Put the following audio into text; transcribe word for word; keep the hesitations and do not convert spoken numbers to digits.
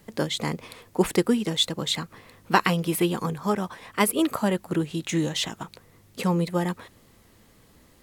داشتند گفتگویی داشته باشم و انگیزه آنها را از این کار گروهی جویا شوم که امیدوارم